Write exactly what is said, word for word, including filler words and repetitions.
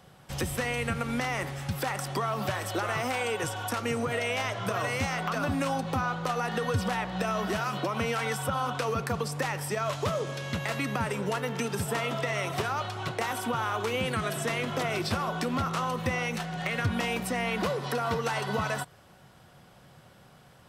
This ain't on the man, facts bro, facts, lot of haters, tell me where they at though, they at, though. I'm the new pop, all I do is rap though, yeah. Want me on your song, throw a couple stacks, yo. Woo. Everybody wanna do the same thing, yup. That's why we ain't on the same page, no. Do my own thing, and I maintain, Woo. Flow like water.